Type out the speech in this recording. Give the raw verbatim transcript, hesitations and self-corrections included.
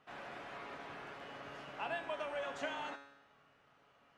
And in with a real chance.